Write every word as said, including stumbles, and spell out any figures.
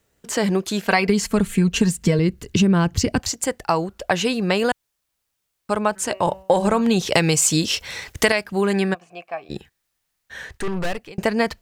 Chce hnutí Fridays for Future sdělit, že má třicet tři aut a že jí mailem informace o ohromných emisích, které kvůli nim vznikají. Thunberg internet